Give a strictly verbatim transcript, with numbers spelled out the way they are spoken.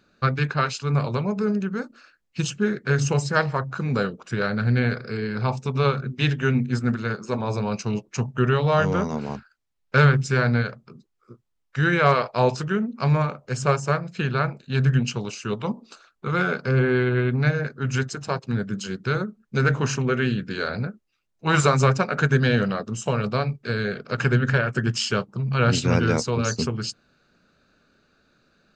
maddi karşılığını alamadığım gibi hiçbir e, sosyal hakkım da yoktu. Yani hani e, haftada bir gün izni bile zaman zaman çok, çok görüyorlardı. Aman aman. Evet yani güya altı gün ama esasen fiilen yedi gün çalışıyordum. Ve e, ne ücreti tatmin ediciydi ne de koşulları iyiydi yani. O yüzden zaten akademiye yöneldim. Sonradan e, akademik hayata geçiş yaptım. Araştırma Güzel görevlisi olarak yapmışsın. çalıştım.